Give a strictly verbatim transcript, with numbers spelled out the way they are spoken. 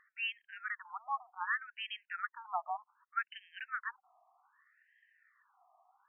அவரது முன்னோடி ஜலாலுதீனின் தமக்கல் மகன் மற்றும் மருமகன்